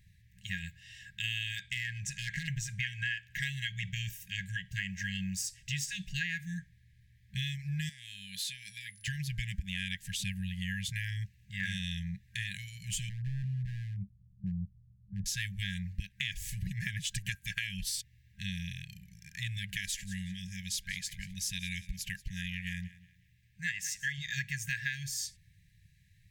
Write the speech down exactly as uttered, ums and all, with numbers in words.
Yeah. Uh, and uh, kind of beyond that, Kyle and I, we both uh, grew up playing drums. Do you still play ever? Um, no. So the drums have been up in the attic for several years now. Yeah. Um, and so I'd say when, but if we manage to get the house uh, in the guest room, I'll have a space to be able to set it up and start playing again. Nice. Are you like? Is the house?